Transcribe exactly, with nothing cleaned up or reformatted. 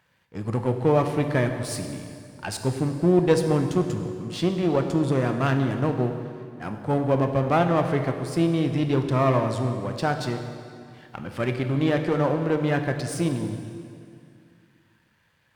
kutoka ukoo wa Afrika ya Kusini. Askofu Mkuu Desmond Tutu, mshindi wa tuzo ya amani ya Nobel na mkongwe wa mapambano wa Afrika Kusini dhidi ya utawala wa wazungu wachache, amefariki dunia akiwa na umri wa miaka tisini